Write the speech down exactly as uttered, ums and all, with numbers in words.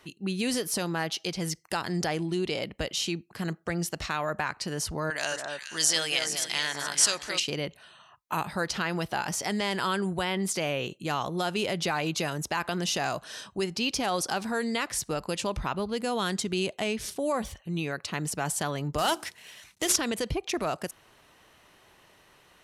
we use it so much, it has gotten diluted, but she kind of brings the power back to this word of resilience, and uh, so appreciated uh, her time with us. And then on Wednesday, y'all, Lovey Ajayi Jones back on the show with details of her next book, which will probably go on to be a fourth New York Times bestselling book. This time it's a picture book. It's